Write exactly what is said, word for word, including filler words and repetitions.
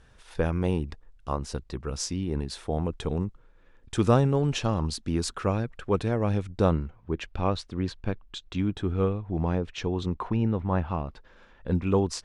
"Fair maid," answered De Bracy in his former tone, "to thine own charms be ascribed whate'er I have done which passed the respect due to her whom I have chosen queen of my heart, and loadst